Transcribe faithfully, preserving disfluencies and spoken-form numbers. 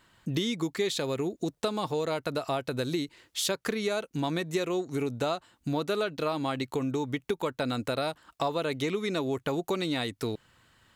D Gukesh ಅವರು ಉತ್ತಮ ಹೋರಾಟದ ಆಟದಲ್ಲಿ ಶಖ್ರಿಯಾರ್ ಮಮೆದ್ಯರೋವ್ ವಿರುದ್ಧ ಮೊದಲ ಡ್ರಾ ಮಾಡಿಕೊಂಡು ಬಿಟ್ಟುಕೊಟ್ಟ ನಂತರ ಅವರ ಗೆಲುವಿನ ಓಟವು ಕೊನೆಯಾಯಿತು.